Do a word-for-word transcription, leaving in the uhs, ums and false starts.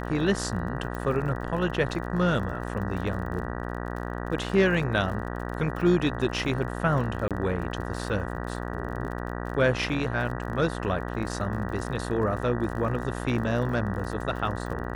he listened for an apologetic murmur from the young woman, but hearing none, concluded that she had found her way to the servants' hall, where she had most likely some business or other with one of the female members of the household.